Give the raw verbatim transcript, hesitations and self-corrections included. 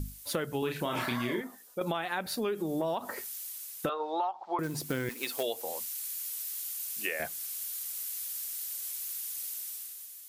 so bullish one for you. But my absolute lock, the lock wooden spoon, is Hawthorn. Yeah.